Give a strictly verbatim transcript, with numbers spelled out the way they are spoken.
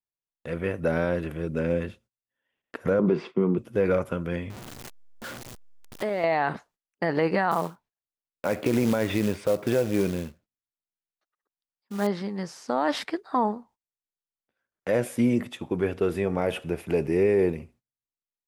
É verdade, é verdade. Caramba, esse filme é muito legal também. É, é legal. Aquele Imagine Só, tu já viu, né? Imagine só, acho que não. É sim, que tinha o cobertorzinho mágico da filha dele.